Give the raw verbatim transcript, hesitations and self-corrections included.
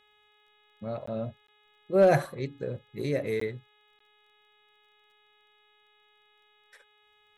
Heeh. Wah, itu. Iya, eh.